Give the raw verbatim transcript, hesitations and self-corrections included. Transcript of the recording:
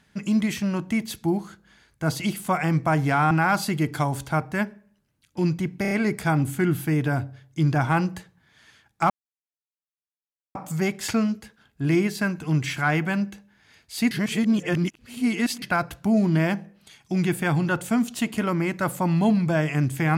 indischen Notizbuch, das ich vor ein paar Jahren Nase gekauft hatte und die Pelikan-Füllfeder in der Hand, abwechselnd, lesend und schreibend, ist Stadt Pune ungefähr hundertfünfzig Kilometer von Mumbai entfernt,